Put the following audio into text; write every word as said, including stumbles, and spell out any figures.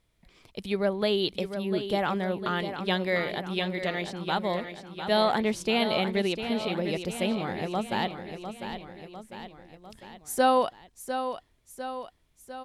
if you relate, if you, relate, you get on their on get younger on at the younger generation level, generation they'll understand they'll and really appreciate what you have to say more. I love that. I love that. I love that. I love that. So so so so.